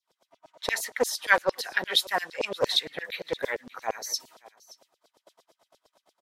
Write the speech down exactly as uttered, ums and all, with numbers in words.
Jessica struggled to understand English in her kindergarten class.